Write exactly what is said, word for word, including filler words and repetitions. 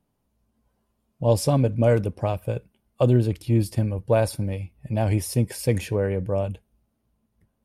While some admired the prophet, others accused him of blasphemy, and now he seeks sanctuary abroad.